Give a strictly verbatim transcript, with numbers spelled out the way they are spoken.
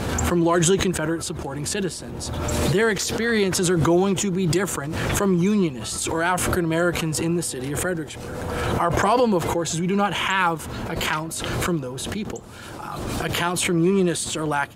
from largely Confederate supporting citizens. Their experiences are going to be different from Unionists or African Americans in the city of Fredericksburg. Our problem, of course, is we do not have accounts from those people. Uh, accounts from Unionists are lacking.